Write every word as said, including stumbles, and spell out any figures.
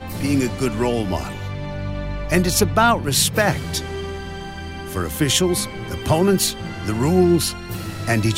being a good role model. And it's about respect for officials, opponents, the rules, and each